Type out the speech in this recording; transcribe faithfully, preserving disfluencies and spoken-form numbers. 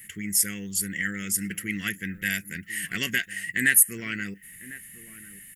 between selves and eras and between life and death. And I love that. And that's the line I